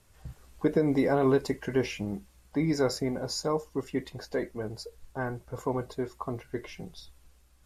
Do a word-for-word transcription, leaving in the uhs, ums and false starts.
Within the analytic tradition, these are seen as self-refuting statements and performative contradictions.